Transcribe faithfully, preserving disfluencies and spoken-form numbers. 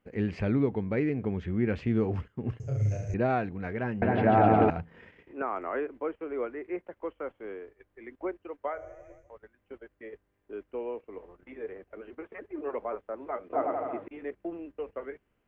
el saludo con Biden como si hubiera sido una, una, alguna gran ya. No, no, por eso digo, estas cosas, eh, el encuentro vale por el hecho de que eh, todos los líderes están allí presentes y uno los va saludando. Si tiene puntos, ¿sabes?